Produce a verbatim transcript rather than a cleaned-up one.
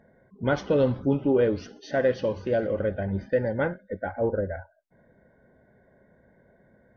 Mastodon puntu eus sare sozial horretan izena eman eta aurrera.